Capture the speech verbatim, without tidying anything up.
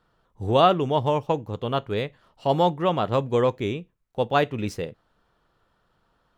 হোৱা লোমহৰ্ষক ঘটনাটোৱে সমগ্ৰ মাধৱগঢ়কেই কঁপাই তুলিছে